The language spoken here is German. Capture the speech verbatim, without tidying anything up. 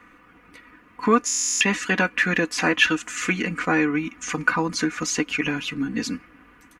Kurz Chefredakteur der Zeitschrift "Free Enquiry" vom Council for Secular Humanism.